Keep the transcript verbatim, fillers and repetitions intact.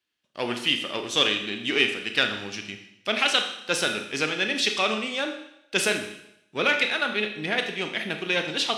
أو الفيفا أو سوري اليويفا اللي كانوا موجودين، فانحسب تسلل. إذا بدنا نمشي قانونيًا تسلل، ولكن أنا بنهاية اليوم إحنا كلياتنا ليش حاط